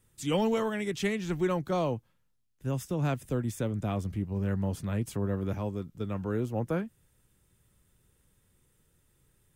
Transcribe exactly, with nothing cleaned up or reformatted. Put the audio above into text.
It's the only way we're going to get change is if we don't go. They'll still have thirty-seven thousand people there most nights or whatever the hell the, the number is, won't they?